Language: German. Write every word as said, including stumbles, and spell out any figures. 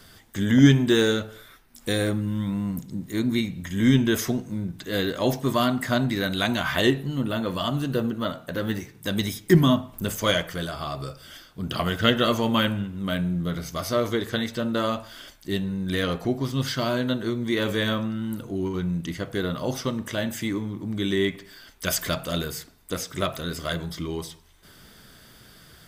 glühende, ähm, irgendwie glühende Funken äh, aufbewahren kann, die dann lange halten und lange warm sind, damit man, damit ich, damit ich immer eine Feuerquelle habe. Und damit kann ich dann einfach mein, mein, das Wasser kann ich dann da in leere Kokosnussschalen dann irgendwie erwärmen. Und ich habe ja dann auch schon Kleinvieh um, umgelegt. Das klappt alles. Das klappt alles reibungslos.